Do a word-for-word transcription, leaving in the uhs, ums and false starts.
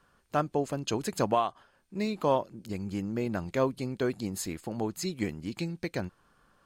但部分組織就話呢個仍然未能夠應對現時服務資源已經逼近。